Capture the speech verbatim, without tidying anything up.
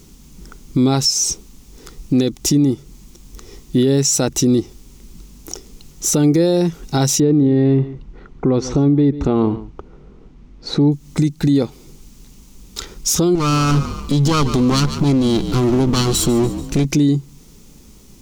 Mas, neptini, yesatini. Sanguin asienie closrambe tran sous cliclio. Sangwa ija bumwak meni anglo bansu clicli.